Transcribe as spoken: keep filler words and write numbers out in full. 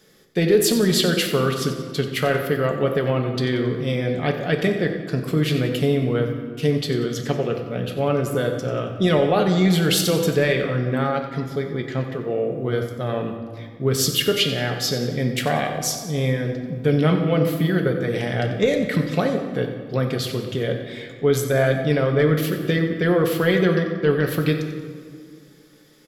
They did some research first to, to try to figure out what they wanted to do, and I, I think the conclusion they came with came to is a couple different things. One is that uh, you know a lot of users still today are not completely comfortable with um, with subscription apps and, and trials, and the number one fear that they had and complaint that Blinkist would get was that you know they would they they were afraid they were they were going to forget